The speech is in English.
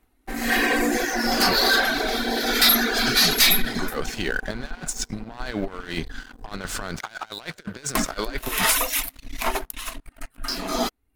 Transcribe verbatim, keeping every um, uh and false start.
growth here, and that's my worry on the front. I, I like their business. I like what